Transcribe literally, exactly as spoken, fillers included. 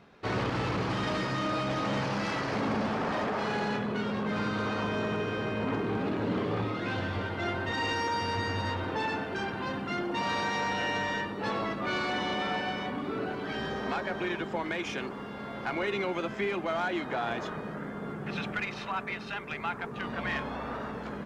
I completed a formation. I'm waiting over the field. Where are you guys? This is pretty sloppy assembly. Mock-up two, come in.